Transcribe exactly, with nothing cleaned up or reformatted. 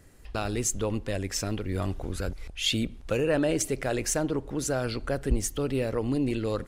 L-a ales domn pe Alexandru Ioan Cuza și părerea mea este că Alexandru Cuza a jucat în istoria românilor